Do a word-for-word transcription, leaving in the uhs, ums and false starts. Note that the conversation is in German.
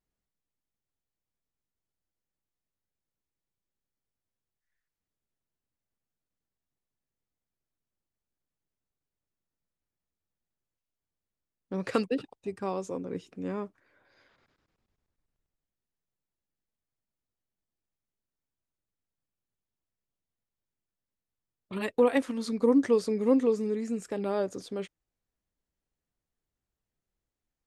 Man kann sicher viel Chaos anrichten, ja. Oder, oder einfach nur so einen grundlosen, grundlosen Riesenskandal. Also zum Beispiel,